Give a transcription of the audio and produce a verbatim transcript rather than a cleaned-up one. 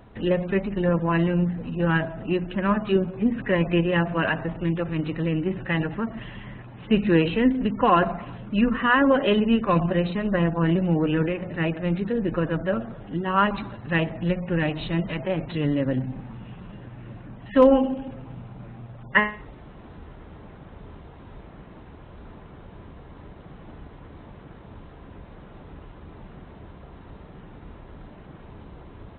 left reticular volumes, you are you cannot use this criteria for assessment of ventricle in this kind of a situations, because you have a L V compression by a volume overloaded right ventricle because of the large right left to right shunt at the atrial level. So